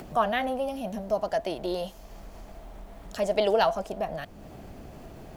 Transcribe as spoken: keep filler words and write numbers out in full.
ก่อนหน้านี้ก็ยังเห็นทำตัวปกติดีใครจะไปรู้เหรอเขาคิดแบบนั้น